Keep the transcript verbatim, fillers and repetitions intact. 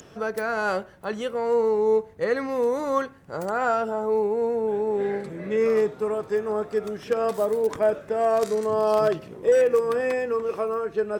בקר אל יראו אל מול ההוא. תמיד תורתנו הקדושה ברוך אתה אדוני אלוהינו מלחנו שנתן